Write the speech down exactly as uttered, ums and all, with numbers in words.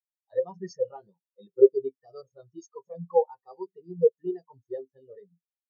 Además de Serrano, el propio dictador Francisco Franco acabó teniendo plena confianza en Lorente.